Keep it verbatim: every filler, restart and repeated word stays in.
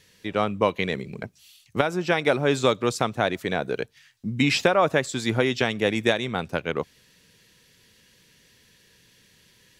ایران باقی نمیمونه. وضع جنگل‌های زاگرس هم تعریفی نداره. بیشتر آتش‌سوزی‌های جنگلی در این منطقه رو